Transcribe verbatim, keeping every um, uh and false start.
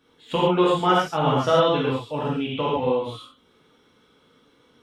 Son los más avanzados de los ornitópodos.